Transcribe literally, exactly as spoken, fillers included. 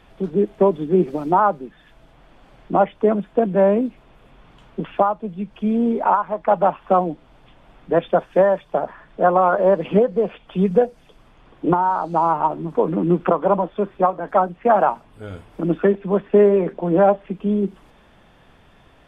todos irmanados, nós temos também o fato de que a arrecadação desta festa ela é revertida na, na, no, no programa social da Casa do Ceará. É. Eu não sei se você conhece que